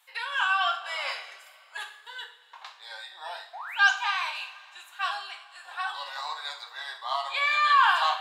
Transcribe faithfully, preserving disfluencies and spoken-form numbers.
Do all this. Yeah, you're right. It's okay. Just hold it. Just hold it. Hold it at the very bottom. Yeah. And then the top.